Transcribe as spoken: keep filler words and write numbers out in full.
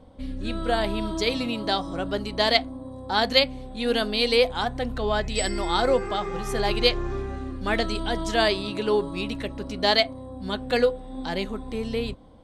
ಇಬ್ರಾಹಿಂ ಜೈಲಿನಿಂದ ಹೊರಬಂದಿದ್ದಾರೆ. ಆದರೆ ಇವರ ಮೇಲೆ ಆತಂಕವಾದಿ ಅನ್ನೋ ಆರೋಪ ಹೊರಿಸಲಾಗಿದೆ. ಮಡದಿ ಅಜ್ರಾ ಈಗಲೂ ಬೀಡಿ ಕಟ್ಟುತ್ತಿದ್ದಾರೆ. ಮಕ್ಕಳು ಅರೆ ಹೊಟ್ಟೆಯಲ್ಲೇ